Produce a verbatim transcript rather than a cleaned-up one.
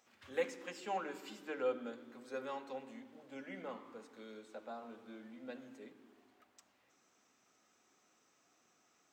L'expression « le Fils de l'homme » que vous avez entendu, ou de l'humain, parce que ça parle de l'humanité,